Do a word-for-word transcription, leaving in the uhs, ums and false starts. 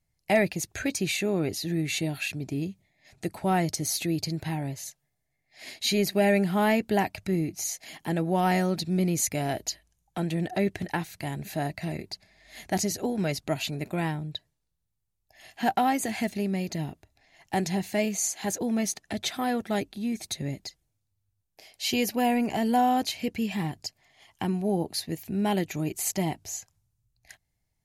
Eric is pretty sure it's Rue Cherche Midi, the quietest street in Paris. She is wearing high black boots and a wild miniskirt under an open Afghan fur coat that is almost brushing the ground. Her eyes are heavily made up, and her face has almost a childlike youth to it. She is wearing a large hippie hat and walks with maladroit steps.